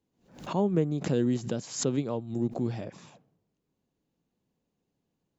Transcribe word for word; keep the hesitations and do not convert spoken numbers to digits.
how many calories does a serving of Muruku have